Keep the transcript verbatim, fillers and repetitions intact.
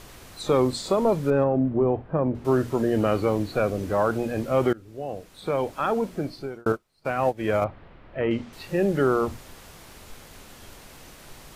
So some of them will come through for me in my Zone seven garden and others won't. So I would consider salvia a tender